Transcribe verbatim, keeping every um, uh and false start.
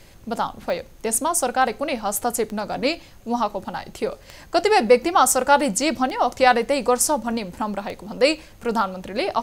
बताउनुभयो। त्यसमा सरकारले कुनै हस्तक्षेप नगर्ने उहाँको भनाइ थियो। कतिपय व्यक्तिमा सरकारले जे भन्यो अख्तियारले त्यही गर्छ भन्ने भ्रम रहेको भन्दै प्रधानमन्त्रीले